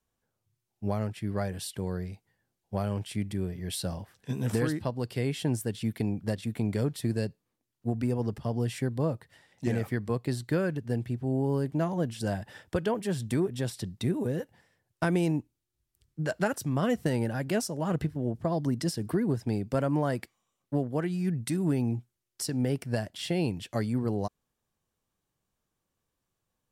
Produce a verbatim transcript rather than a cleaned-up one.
Why don't you write a story? Why don't you do it yourself? And There's you, publications that you can that you can go to that will be able to publish your book. And yeah. if your book is good, then people will acknowledge that. But don't just do it just to do it. I mean, th- that's my thing. And I guess a lot of people will probably disagree with me. But I'm like, well, what are you doing to make that change? Are you relying